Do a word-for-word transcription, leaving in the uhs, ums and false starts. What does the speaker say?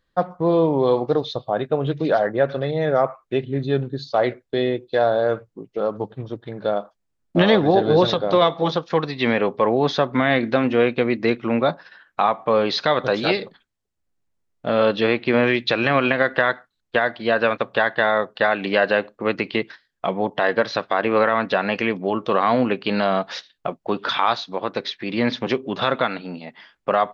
आप अ, अगर उस सफारी का मुझे कोई आइडिया तो नहीं है, आप देख लीजिए उनकी साइट पे क्या है, बुकिंग बुकिंग का, नहीं नहीं, वो वो रिजर्वेशन सब का। तो आप वो सब छोड़ दीजिए मेरे ऊपर, वो सब मैं एकदम जो है कि अभी देख लूंगा। आप अ, इसका अच्छा। बताइए, अ, जो है कि मैं भी चलने वलने का क्या क्या किया जाए, मतलब क्या क्या क्या लिया जाए, क्योंकि भाई देखिए, अब वो टाइगर सफारी वगैरह में जाने के लिए बोल तो रहा हूँ, लेकिन अ, अब कोई खास बहुत एक्सपीरियंस मुझे उधर का नहीं है। पर आप